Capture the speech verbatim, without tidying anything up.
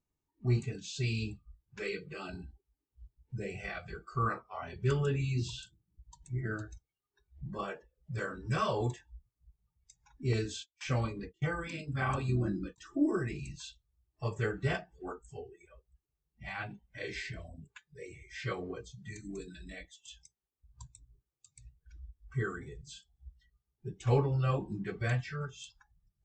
we can see they have done, they have their current liabilities here, but their note is showing the carrying value and maturities of their debt portfolio. And as shown, they show what's due in the next periods. The total note and debentures